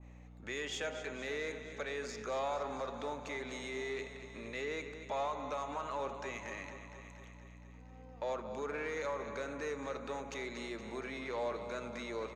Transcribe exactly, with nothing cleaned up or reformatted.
बेशक नेक परहेज़गार मर्दों के लिए नेक पाक दामन औरतें हैं, और बुरे और गंदे मर्दों के लिए बुरी और गंदी औरतें।